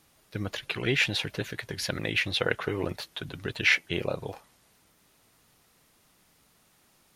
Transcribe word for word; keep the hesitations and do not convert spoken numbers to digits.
The Matriculation Certificate examinations are equivalent to the British A-Level.